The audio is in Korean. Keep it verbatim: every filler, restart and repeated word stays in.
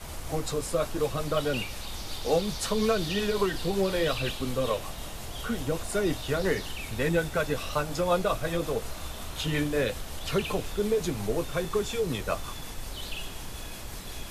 고쳐 쌓기로 한다면 엄청난 인력을 동원해야 할 뿐더러 그 역사의 기한을 내년까지 한정한다 하여도 기일 내에 결코 끝내지 못할 것이옵니다.